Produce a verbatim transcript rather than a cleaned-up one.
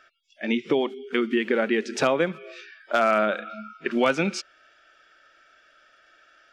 and he thought it would be a good idea to tell them. Uh, it wasn't.